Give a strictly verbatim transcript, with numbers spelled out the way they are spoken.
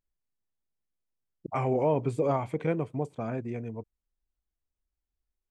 هو اه بالظبط على فكره هنا في مصر عادي يعني.